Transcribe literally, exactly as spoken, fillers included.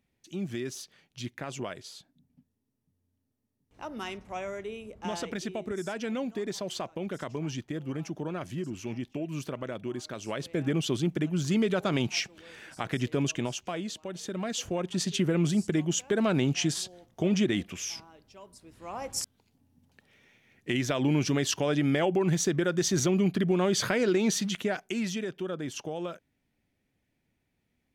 em vez de casuais. Nossa principal prioridade é não ter esse alçapão que acabamos de ter durante o coronavírus, onde todos os trabalhadores casuais perderam seus empregos imediatamente. Acreditamos que nosso país pode ser mais forte se tivermos empregos permanentes com direitos. Ex-alunos de uma escola de Melbourne receberam a decisão de um tribunal israelense de que a ex-diretora da escola